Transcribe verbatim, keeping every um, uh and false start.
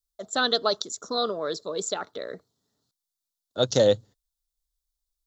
It sounded like his Clone Wars voice actor. Okay.